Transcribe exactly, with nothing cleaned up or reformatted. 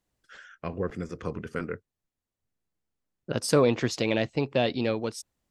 uh, working as a public defender. That's so interesting. And I think that, you know, what's